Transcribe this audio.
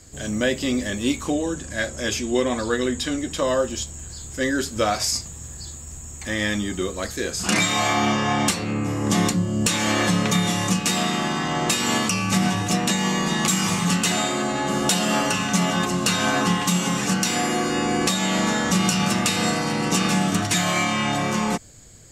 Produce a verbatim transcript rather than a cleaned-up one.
and making an E chord as you would on a regularly tuned guitar, just fingers thus, and you do it like this.